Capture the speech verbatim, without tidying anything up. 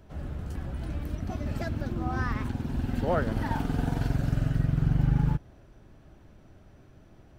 ちょっと怖い。怖いよね。